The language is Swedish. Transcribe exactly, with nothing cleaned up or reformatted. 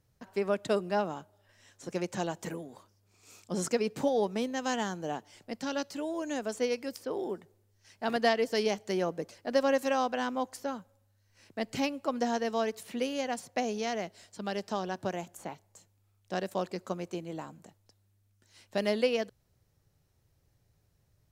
vid vår tunga, va? Så ska vi tala tro. Och så ska vi påminna varandra. Men tala tro nu, vad säger Guds ord? Ja, men det här är så jättejobbigt. Ja, det var det för Abraham också. Men tänk om det hade varit flera spejare som hade talat på rätt sätt. Då hade folket kommit in i landet. För när led